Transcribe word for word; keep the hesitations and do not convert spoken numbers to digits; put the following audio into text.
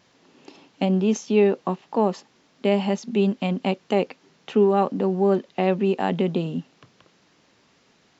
and this year of course there has been an attack throughout the world every other day